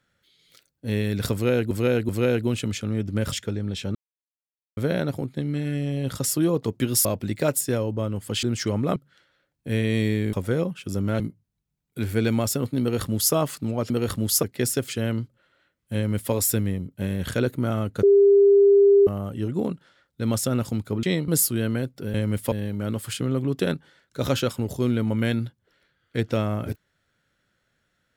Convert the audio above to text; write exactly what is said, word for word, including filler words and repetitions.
לחברי הארגון שמשלמים דמי שקלים לשנה, ואנחנו נותנים חסויות או פרסום באפליקציה או בנופשים שהוא עמלם, חבר, שזה מאה, ולמעשה נותנים ערך מוסף, תמורת ערך מוסף, כסף שהם מפרסמים. חלק מהארגון, למעשה אנחנו מקבלים מסוימת מהנופשים לגלוטן, ככה שאנחנו יכולים לממן את ה...